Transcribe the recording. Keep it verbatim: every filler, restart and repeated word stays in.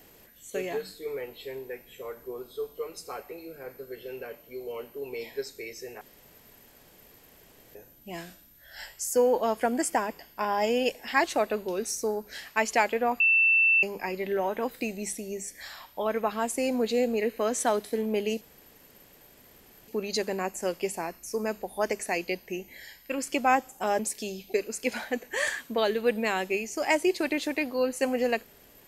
So, so yeah. Just you mentioned like short goals. So from starting you had the vision that you want to make the space in. Yeah. yeah. So uh, from the start I had shorter goals. So I started off, I did a lot of T V Cs और वहाँ से मुझे मेरी first south film मिली पूरी Jagannath sir के साथ. सो so, मैं बहुत एक्साइटेड थी. फिर उसके बाद आर्म्स की, फिर उसके बाद बॉलीवुड में आ गई. सो so, ऐसे ही छोटे छोटे गोल से मुझे लगता